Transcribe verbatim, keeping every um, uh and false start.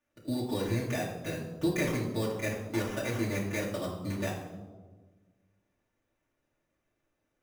ulkoiseen käyttöön. Tukesin podcast, jossa esineet kertovat mitä.